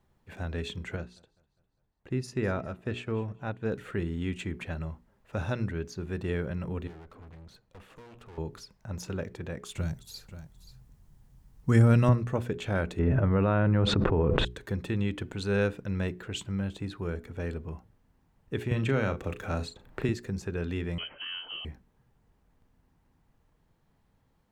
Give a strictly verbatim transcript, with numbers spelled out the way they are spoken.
Foundation Trust. Please see our official advert-free YouTube channel for hundreds of video and audio recordings of full talks and selected extracts. We are a non-profit charity and rely on your support to continue to preserve and make Krishnamurti's work available. If you enjoy our podcast, please consider leaving